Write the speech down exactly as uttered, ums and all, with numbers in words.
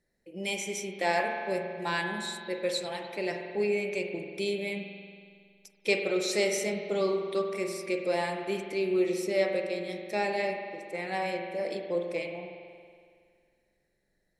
necesitar pues manos de personas que las cuiden, que cultiven, que procesen productos que, que puedan distribuirse a pequeña escala, que estén a la venta y por qué no